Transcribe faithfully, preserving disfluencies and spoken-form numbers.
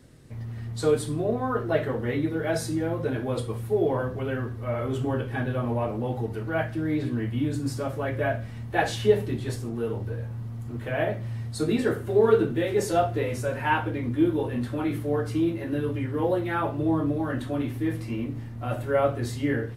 So it's more like a regular S E O than it was before, where there, uh, it was more dependent on a lot of local directories and reviews and stuff like that. That shifted just a little bit, okay? So these are four of the biggest updates that happened in Google in twenty fourteen, and they'll be rolling out more and more in twenty fifteen uh, throughout this year.